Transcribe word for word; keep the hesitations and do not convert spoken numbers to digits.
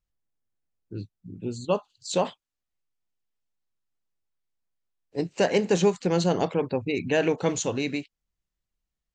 بالظبط صح. انت انت شفت مثلا اكرم توفيق جاله كام صليبي؟